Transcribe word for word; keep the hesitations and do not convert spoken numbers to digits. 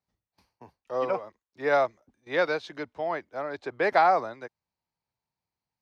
You know? Oh, um, yeah, yeah, that's a good point. I don't it's a big island.